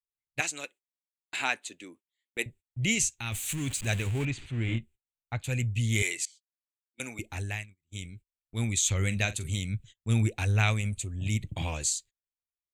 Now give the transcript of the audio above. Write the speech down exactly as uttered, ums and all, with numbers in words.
That's not hard to do. But these are fruits that the Holy Spirit actually bears when we align with Him, when we surrender to Him, when we allow Him to lead us.